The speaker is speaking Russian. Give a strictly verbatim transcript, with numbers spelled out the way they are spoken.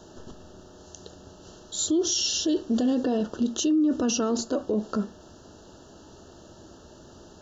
Слушай, дорогая, включи мне, пожалуйста, окко.